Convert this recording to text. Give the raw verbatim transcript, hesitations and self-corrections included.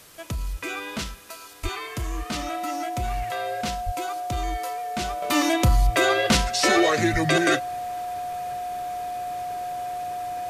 So I hit him with